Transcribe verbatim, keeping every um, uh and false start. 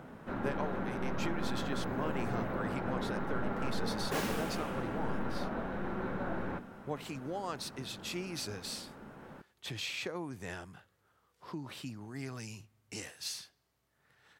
That, oh, and, and Judas is just money hungry. He wants that thirty pieces of silver. That's not what he wants. What he wants is Jesus to show them who he really is.